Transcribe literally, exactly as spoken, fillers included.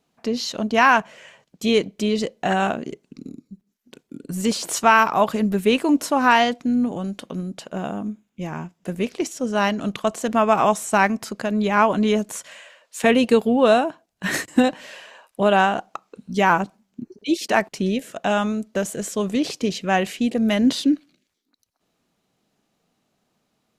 Und ja, die, die äh, sich zwar auch in Bewegung zu halten und, und ähm, ja, beweglich zu sein und trotzdem aber auch sagen zu können, ja, und jetzt völlige Ruhe oder ja, nicht aktiv. Ähm, das ist so wichtig, weil viele Menschen